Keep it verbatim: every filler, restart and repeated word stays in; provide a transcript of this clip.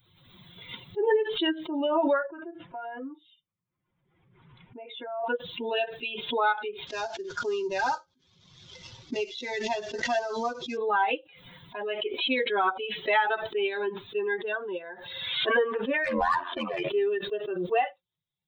And then it's just a little work with a sponge. Make sure all the slippy, sloppy stuff is cleaned up. Make sure it has the kind of look you like. I like it teardroppy, fat up there and thinner down there. And then the very last thing I do is with a wet